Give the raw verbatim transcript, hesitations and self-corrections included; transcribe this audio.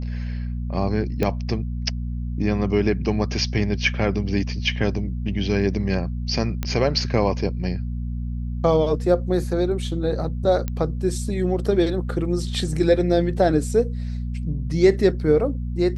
Abi yaptım. Yanına böyle bir domates peynir çıkardım, zeytin çıkardım. Bir güzel yedim ya. Sen sever misin kahvaltı yapmayı? Kahvaltı yapmayı severim. Şimdi hatta patatesli yumurta benim kırmızı çizgilerimden bir tanesi. Diyet yapıyorum. Diyet